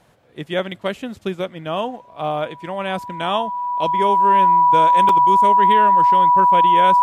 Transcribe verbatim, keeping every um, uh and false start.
If you have any questions, please let me know. Uh, if you don't want to ask them now, I'll be over in the end of the booth over here, and we're showing Perf I D S.